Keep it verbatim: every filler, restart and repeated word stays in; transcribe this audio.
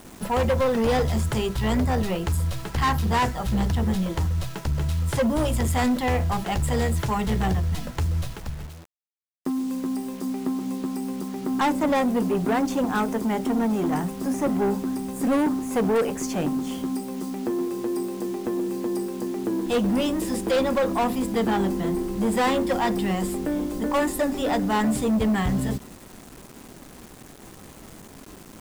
Affordable real estate rental rates, half that of Metro Manila. Cebu is a center of excellence for development. Arthaland will be branching out of Metro Manila to Cebu through Cebu Exchange. A green, sustainable office development designed to address the constantly advancing demands of